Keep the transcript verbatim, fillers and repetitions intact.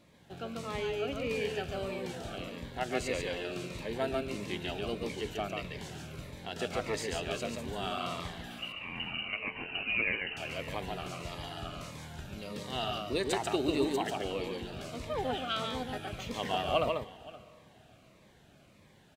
咁係嗰啲就會拍嘅時候又又睇翻啲片段，有好多回憶翻嚟。啊，即係拍嘅時候嘅辛苦啊，係啊，困難啊，咁樣啊，每一集都好似好快過去嘅。我真係會喊咯，睇特輯。係嘛？可能可能。